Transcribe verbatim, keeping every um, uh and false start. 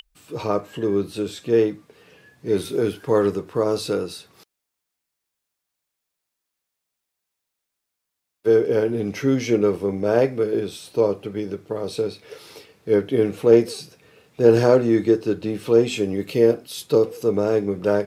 hot fluids escape is, is part of the process. An intrusion of a magma is thought to be the process. It inflates, then how do you get the deflation? You can't stuff the magma back